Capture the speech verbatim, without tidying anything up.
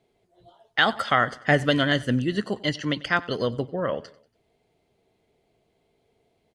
Elkhart has been known as the musical instrument capital of the world.